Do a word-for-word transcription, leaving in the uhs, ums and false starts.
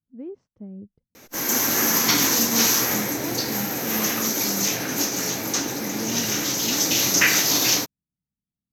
This state